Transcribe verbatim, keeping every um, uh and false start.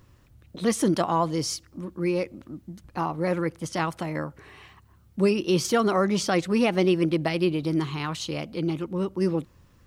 listen to all this re- uh, rhetoric that's out there. We it's still in the early stage. We haven't even debated it in the House yet, and it, we will